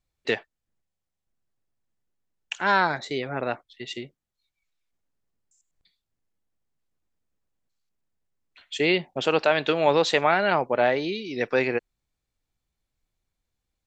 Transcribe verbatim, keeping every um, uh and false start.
Te- Ah, sí, es verdad. Sí, sí. Sí, nosotros también tuvimos dos semanas o por ahí y después de que